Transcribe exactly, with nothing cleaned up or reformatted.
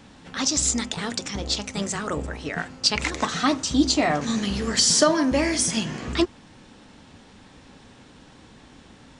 I just snuck out to kind of check things out over here. Check out the hot teacher. Mama, you are so embarrassing. I'm